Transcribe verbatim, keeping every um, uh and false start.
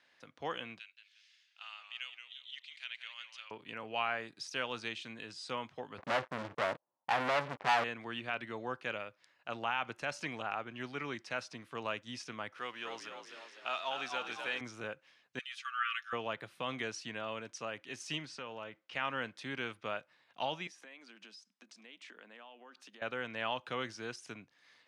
It's important. And um, you know, you can kind of go into you know why sterilization is so important with mushrooms. But I love the tie-in where you had to go work at a a lab, a testing lab, and you're literally testing for like yeast and microbials and uh, all these other things that then you turn around and grow like a fungus, you know, and it's like it seems so like counterintuitive, but all these things are just it's nature and they all work together and they all coexist and